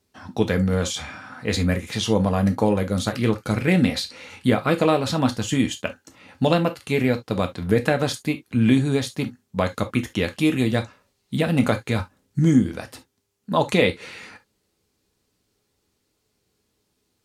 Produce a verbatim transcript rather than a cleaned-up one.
kuten myös esimerkiksi suomalainen kollegansa Ilkka Remes, ja aika lailla samasta syystä. Molemmat kirjoittavat vetävästi, lyhyesti, vaikka pitkiä kirjoja, ja ennen kaikkea myyvät. Okei.